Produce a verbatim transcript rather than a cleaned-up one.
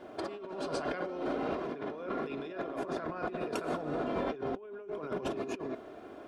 Sí, vamos a sacarlo del poder de inmediato. La Fuerza Armada tiene que estar con el pueblo y con la Constitución.